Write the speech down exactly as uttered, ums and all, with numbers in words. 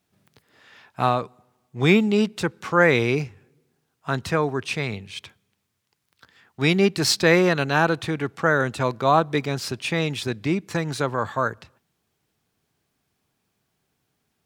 Uh, we need to pray until we're changed. We need to stay in an attitude of prayer until God begins to change the deep things of our heart.